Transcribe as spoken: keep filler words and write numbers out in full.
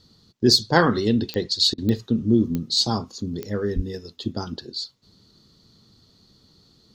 This apparently indicates a significant movement south from the area near the Tubantes.